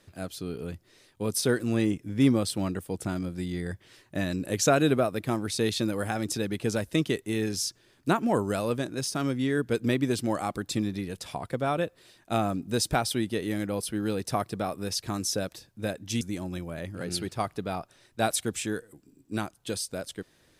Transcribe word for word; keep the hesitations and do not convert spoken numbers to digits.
Absolutely. Well, it's certainly the most wonderful time of the year, and excited about the conversation that we're having today because I think it is not more relevant this time of year, but maybe there's more opportunity to talk about it. Um, this past week at Young Adults, we really talked about this concept that Jesus is the only way, right? Mm-hmm. So we talked about that scripture, not just that scripture.